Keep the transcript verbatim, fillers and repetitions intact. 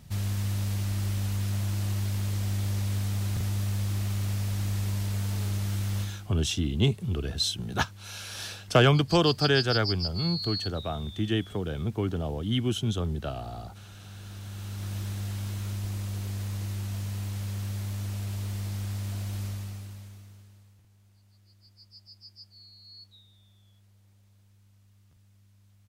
어느 시인이 노래했습니다. 자, 영등포 로타리에 자리하고 있는 돌체다방 디제이 프로그램 골든아워 이 부 순서입니다.